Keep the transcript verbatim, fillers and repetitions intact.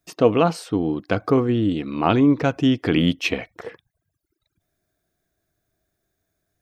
Sto vlasů takový malinkatý klíček.